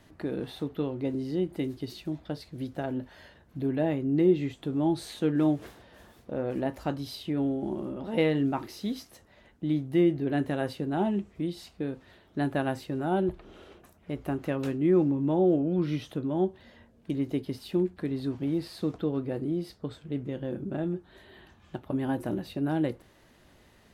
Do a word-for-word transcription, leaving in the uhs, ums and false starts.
que s'auto-organiser était une question presque vitale. De là est né justement, selon euh, la tradition euh, réelle marxiste, l'idée de l'international, puisque l'international est intervenu au moment où justement il était question que les ouvriers s'auto-organisent pour se libérer eux-mêmes. La première internationale est